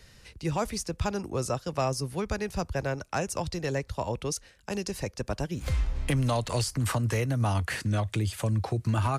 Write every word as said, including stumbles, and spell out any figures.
Die häufigste Pannenursache war sowohl bei den Verbrennern als auch den Elektroautos eine defekte Batterie. Im Nordosten von Dänemark, nördlich von Kopenhagen,